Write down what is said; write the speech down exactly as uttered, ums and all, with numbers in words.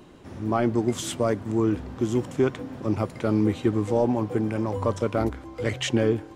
mein Berufszweig wohl gesucht wird und habe dann mich hier beworben und bin dann auch Gott sei Dank recht schnell